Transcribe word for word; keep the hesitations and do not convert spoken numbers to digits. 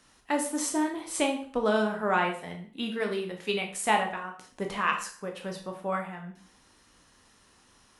As the sun sank below the horizon, eagerly the phoenix set about the task which was before him.